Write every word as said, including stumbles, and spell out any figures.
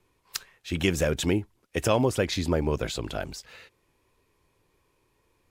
She gives out to me. It's almost like she's my mother sometimes.